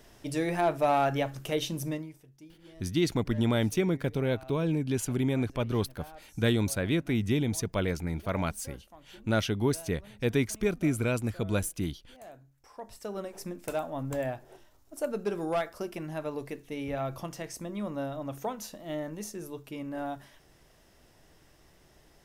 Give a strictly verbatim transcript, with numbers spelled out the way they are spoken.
Здесь мы поднимаем темы, которые актуальны для современных подростков, даем советы и делимся полезной информацией. Наши гости — это эксперты из разных областей. Let's have a bit of a right click and have a look at the uh, context menu on the on the front, and this is looking uh,